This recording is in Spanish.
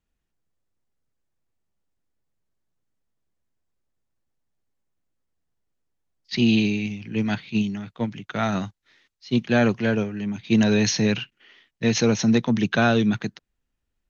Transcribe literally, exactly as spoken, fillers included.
Sí, lo imagino, es complicado. Sí, claro, claro, lo imagino, debe ser, debe ser bastante complicado y más que todo.